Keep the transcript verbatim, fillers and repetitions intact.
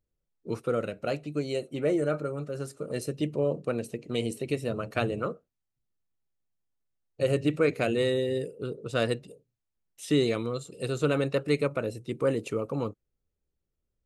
Uf, pero re práctico. Y, y ve, y una pregunta, ese, es co- ese tipo, bueno, este, me dijiste que se llama Kale, ¿no? Ese tipo de Kale, o o sea, ese, ti- sí, digamos, eso solamente aplica para ese tipo de lechuga como